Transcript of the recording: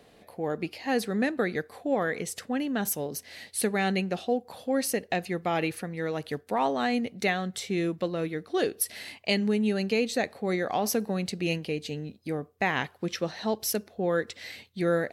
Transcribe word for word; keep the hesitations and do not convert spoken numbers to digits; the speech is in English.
core, because remember, your core is twenty muscles surrounding the whole corset of your body from your like your bra line down to below your glutes. And when you engage that core, you're also going to be engaging your back, which will help support your